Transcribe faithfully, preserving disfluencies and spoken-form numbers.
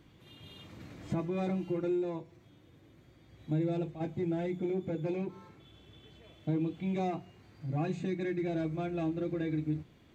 సభవరం కూడల్లో మరి వాళ్ళ పార్టీ నాయకులు పెద్దలు మరి ముఖ్యంగా రాజశేఖర రెడ్డి గారి అభిమానులు అందరూ కూడా ఇక్కడికి